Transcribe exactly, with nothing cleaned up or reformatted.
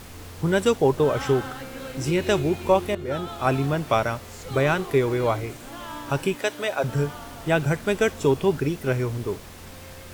हुन जो पोटो अशोक, जीअं त वुडकॉक ऐं ॿियनि आलिमनि पारां बयानु कयो वियो आहे, हक़ीक़त में अधु या घटि में घटि चोथों ग्रीक रहियो हूंदो।